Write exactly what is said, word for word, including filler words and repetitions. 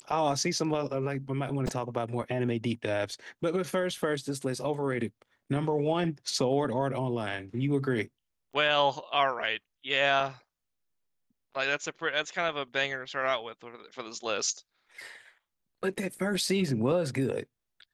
Oh, I see some other, like we might want to talk about more anime deep dives. But but first, first this list overrated. Number one, Sword Art Online. Do you agree? Well, all right. Yeah. Like that's a pre that's kind of a banger to start out with for, for this list. But that first season was good.